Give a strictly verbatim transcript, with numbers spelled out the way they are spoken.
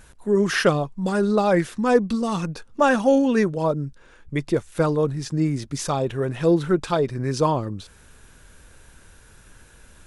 Grusha, my life, my blood, my holy one! Mitya fell on his knees beside her and held her tight in his arms.